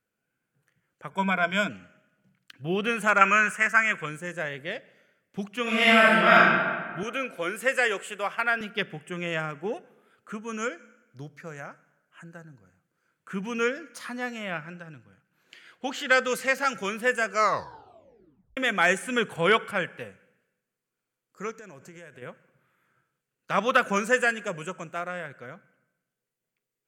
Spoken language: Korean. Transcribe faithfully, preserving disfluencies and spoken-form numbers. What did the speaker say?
바꿔 말하면 모든 사람은 세상의 권세자에게 복종해야 하지만 모든 권세자 역시도 하나님께 복종해야 하고 그분을 높여야 한다는 거예요. 그분을 찬양해야 한다는 거예요. 혹시라도 세상 권세자가 하나님의 말씀을 거역할 때, 그럴 때는 어떻게 해야 돼요? 나보다 권세자니까 무조건 따라야 할까요?